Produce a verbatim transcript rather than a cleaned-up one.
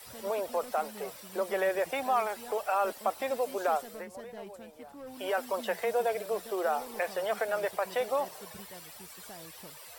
muy importante. Lo que le decimos al, al Partido Popular y al consejero de Agricultura, el señor Fernández Pacheco,